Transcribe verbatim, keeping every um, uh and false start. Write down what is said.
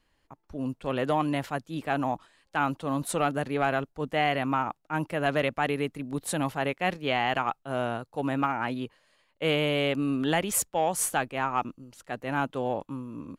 appunto le donne faticano tanto non solo ad arrivare al potere, ma anche ad avere pari retribuzione o fare carriera, eh, come mai? E, mh, la risposta che ha scatenato mh,